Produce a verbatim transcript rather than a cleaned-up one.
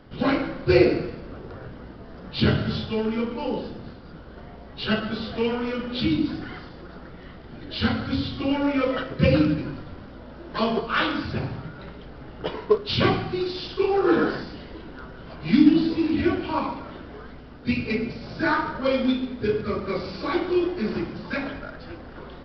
right there. Check the story of Moses. Check the story of Jesus. Check the story of David, of Isaac. Check these stories. You see hip-hop the exact way we, the, the, the cycle is exact.